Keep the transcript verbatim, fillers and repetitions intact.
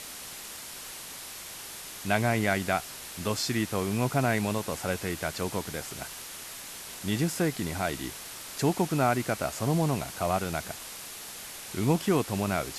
長い間どっしりと動かないものとされていた彫刻ですが、にじゅっせいきに入り彫刻の在り方そのものが変わる中、動きを伴う